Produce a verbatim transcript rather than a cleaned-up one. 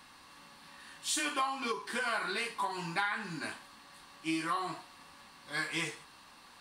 Ceux dont le cœur les condamne iront euh, et